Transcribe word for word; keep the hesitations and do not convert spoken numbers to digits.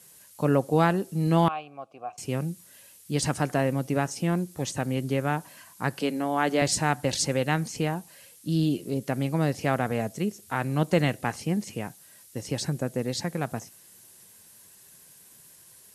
Con lo cual no hay motivación y esa falta de motivación pues también lleva a que no haya esa perseverancia y eh, también, como decía ahora Beatriz, a no tener paciencia. Decía Santa Teresa que la paciencia